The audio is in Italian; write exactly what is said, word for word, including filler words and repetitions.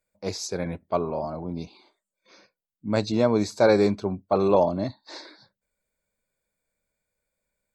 essere nel pallone, quindi immaginiamo di stare dentro un pallone